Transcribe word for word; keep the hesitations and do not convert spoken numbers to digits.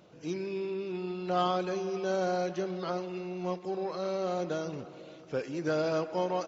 إن علينا جمعا وقرآنا فإذا قرأ